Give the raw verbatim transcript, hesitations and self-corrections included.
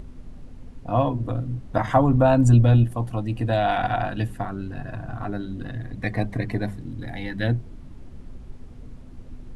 اه ب- بحاول بقى انزل بقى الفترة دي كده، الف على على الدكاترة كده في العيادات.